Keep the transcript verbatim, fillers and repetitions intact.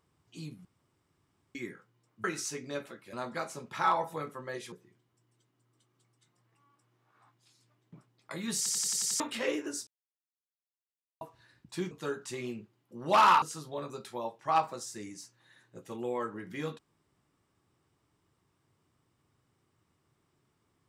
year. Very significant. I've got some powerful information with you. Are you okay this two thirteen? Wow! This is one of the twelve prophecies that the Lord revealed